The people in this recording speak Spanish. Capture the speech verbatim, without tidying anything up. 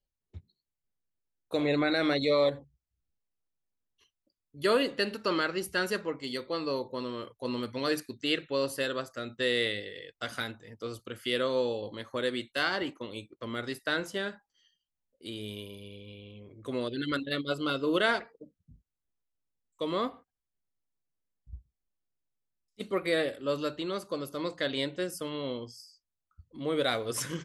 Con mi hermana mayor. Yo intento tomar distancia porque yo cuando, cuando, cuando me pongo a discutir puedo ser bastante tajante, entonces prefiero mejor evitar y, con- y tomar distancia y como de una manera más madura. ¿Cómo? Sí, porque los latinos cuando estamos calientes somos muy bravos.